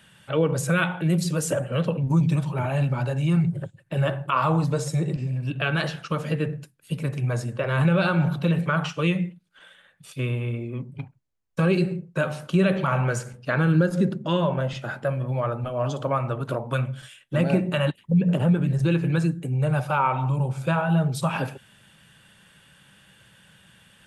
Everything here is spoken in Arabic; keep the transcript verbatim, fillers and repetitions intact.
اول بس انا نفسي بس قبل ما ندخل البوينت ندخل على اللي بعدها دي. انا عاوز بس ن- اناقشك شويه في حته فكره المسجد. انا هنا بقى مختلف معاك شويه في طريقه تفكيرك مع المسجد. يعني انا المسجد اه ماشي ههتم بهم على دماغي وعروسه، طبعا ده بيت ربنا. تمام. لكن انا الاهم الأهم بالنسبه لي في المسجد ان انا افعل دوره فعلا صح في